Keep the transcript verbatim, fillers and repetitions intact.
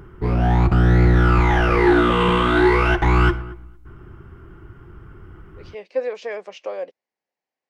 Okay, ich kann sie wahrscheinlich einfach steuern.